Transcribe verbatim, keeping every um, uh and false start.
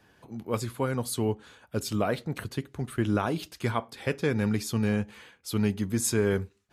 Was ich vorher noch so als leichten Kritikpunkt vielleicht gehabt hätte, nämlich so eine so eine gewisse